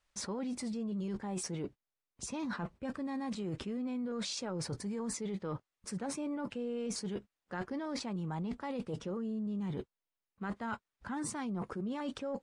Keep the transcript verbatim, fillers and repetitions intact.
創立時に入会する。せんはっぴゃくななじゅうきゅうねん同志社を卒業すると、津田線の経営する学農社に招かれて教員になる。また、関西の組合協